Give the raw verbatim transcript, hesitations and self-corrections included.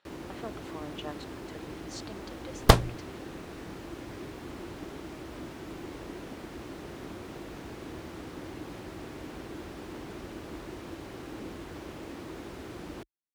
I felt the foreign gentleman took an instinctive dislike to me.